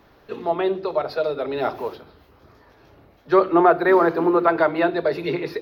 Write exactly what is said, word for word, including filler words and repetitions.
un momento para hacer determinadas cosas. Yo no me atrevo en este mundo tan cambiante para decir que es